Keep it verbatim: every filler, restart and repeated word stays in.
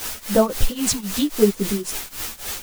though it pains me deeply for these.